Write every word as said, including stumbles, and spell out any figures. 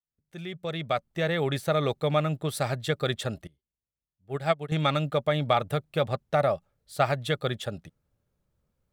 ତିତ୍‌ଲୀ ପରି ବାତ୍ୟାରେ ଓଡ଼ିଶାର ଲୋକମାନଙ୍କୁ ସାହାଯ୍ୟ କରିଛନ୍ତି । ବୁଢ଼ାବୁଢ଼ୀମାନଙ୍କ ପାଇଁ ବାର୍ଦ୍ଧକ୍ୟ ଭତ୍ତାର ସାହାଯ୍ୟ କରିଛନ୍ତି ।